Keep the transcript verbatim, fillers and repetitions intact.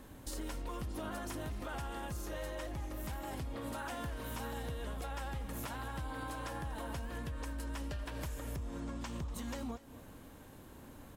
Si pour toi c'est passé, bye, bye, bye, bye. Dis-le-moi.